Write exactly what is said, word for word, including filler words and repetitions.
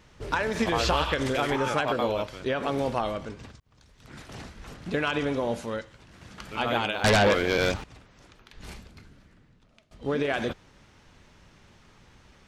I didn't see the shotgun. I mean the sniper go off. Yep, I'm going power weapon. They're not even going for it. I got it. I got it. Yeah. Where they at?